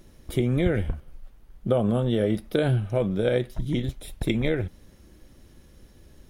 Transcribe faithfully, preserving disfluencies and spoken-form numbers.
Tingel. Dannan geite hadde et gilt tingel.